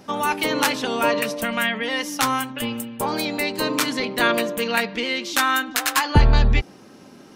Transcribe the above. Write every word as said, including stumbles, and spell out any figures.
Walking light show, I just turn my wrists on. Only make good music, diamonds big like Big Sean. I like my big